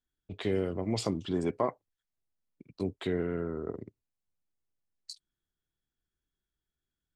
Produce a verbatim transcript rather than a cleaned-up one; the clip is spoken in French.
Donc, heu, bah, moi, ça me plaisait pas. Donc, heu